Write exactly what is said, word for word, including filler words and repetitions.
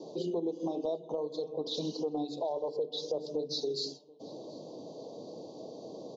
useful if my web browser could synchronize all of its preferences.